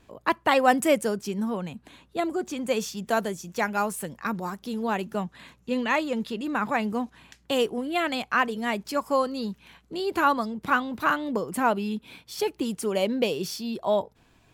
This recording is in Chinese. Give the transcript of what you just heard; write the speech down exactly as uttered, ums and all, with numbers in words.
啊，台湾制造真好呢，也毋过真侪时代就是遮够算，啊无要紧，我甲你讲，用来用去，你嘛发现讲，会有影呢？阿玲爱祝贺你，年头毛芳芳无臭味，色地自然袂死乌。